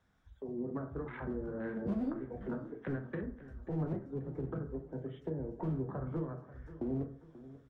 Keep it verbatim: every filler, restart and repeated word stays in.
والمسروحة في النفس هم نكذوا في البرد وقت الشتاء وكله خرجوها